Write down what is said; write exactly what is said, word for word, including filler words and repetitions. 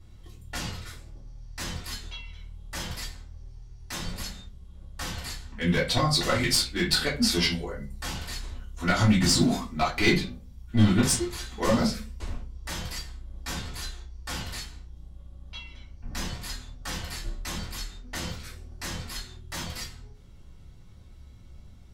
In der Tat sogar Hits, in Treppen zwischenräumen. Wonach haben die gesucht? Nach Geld? Nur Ritzen? Oder was?